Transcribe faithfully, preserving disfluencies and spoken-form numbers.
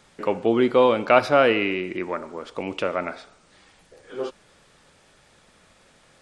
Con público en casa y, y bueno, pues con muchas ganas.